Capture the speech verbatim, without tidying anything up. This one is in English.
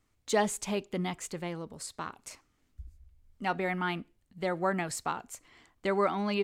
just take the next available spot. Now, bear in mind, there were no spots. There were only